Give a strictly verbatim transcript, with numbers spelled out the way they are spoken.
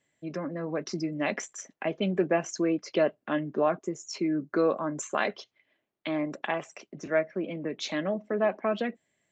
you don't know what to do next, I think the best way to get unblocked is to go on Slack and ask directly in the channel for that project.